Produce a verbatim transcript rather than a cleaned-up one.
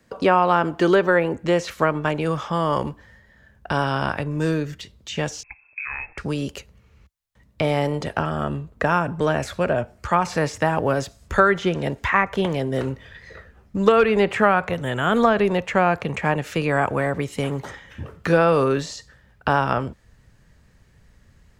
Y'all, I'm delivering this from my new home. Uh, I moved just last week. And um, God bless, what a process that was. Purging and packing and then loading the truck and then unloading the truck and trying to figure out where everything goes. Um,